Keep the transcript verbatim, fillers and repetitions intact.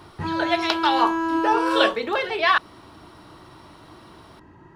แล้วยังไงต่อเขินไปด้วยเลยอะ